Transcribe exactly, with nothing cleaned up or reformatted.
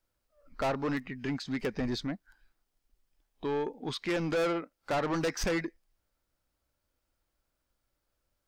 carbonated drinks भी कहते हैं जिसमें, तो उसके अंदर कार्बन डाइऑक्साइड